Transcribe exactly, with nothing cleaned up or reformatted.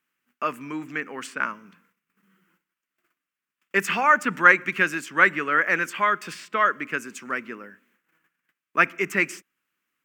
of movement or sound. It's hard to break because it's regular, and it's hard to start because it's regular. Like it takes